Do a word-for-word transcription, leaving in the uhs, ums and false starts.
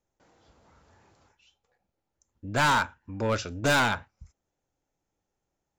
Да, боже, да!